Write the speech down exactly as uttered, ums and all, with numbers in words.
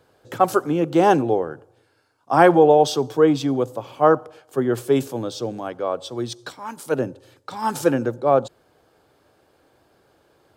Comfort me again, Lord. I will also praise you with the harp for your faithfulness, O my God. So he's confident, confident of God's